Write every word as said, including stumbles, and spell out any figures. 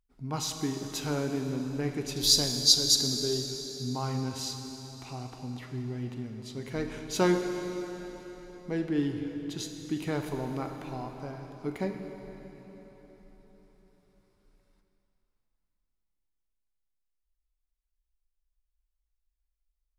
must be a turn in the negative sense, so it's going to be minus pi upon three radians, okay? So maybe just be careful on that part there, okay?